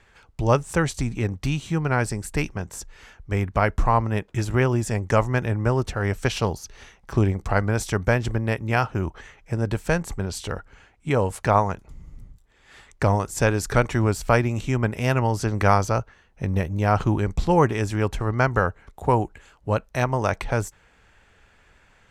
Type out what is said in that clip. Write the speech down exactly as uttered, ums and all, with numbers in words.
Bloodthirsty and dehumanizing statements made by prominent Israelis and government and military officials, including Prime Minister Benjamin Netanyahu and the Defense Minister, Yoav Gallant. Gallant said his country was fighting human animals in Gaza, and Netanyahu implored Israel to remember, quote, what Amalek has